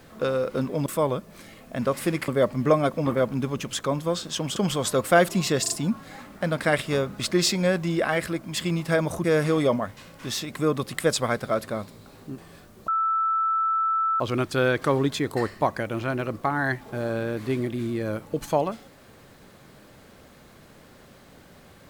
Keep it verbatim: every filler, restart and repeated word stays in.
uh, een ondervallen. En dat vind ik onderwerp, een belangrijk onderwerp, een dubbeltje op zijn kant was. Soms, soms was het ook vijftien, zestien. En dan krijg je beslissingen die eigenlijk misschien niet helemaal goed, uh, heel jammer. Dus ik wil dat die kwetsbaarheid eruit gaat. Als we het uh, coalitieakkoord pakken, dan zijn er een paar uh, dingen die uh, opvallen.